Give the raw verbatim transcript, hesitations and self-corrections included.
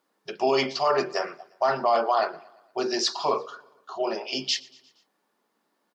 The boy prodded them one by one with his crook, calling each